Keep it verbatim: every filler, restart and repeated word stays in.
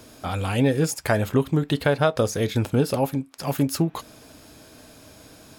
alleine ist, keine Fluchtmöglichkeit hat, dass Agent Smith auf ihn, auf ihn zukommt